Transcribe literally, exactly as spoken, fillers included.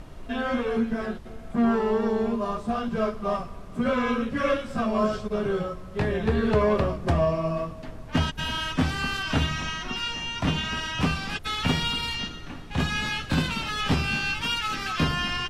Yürürken Tuğla sancakla Türk'ün savaşları geliyor onda.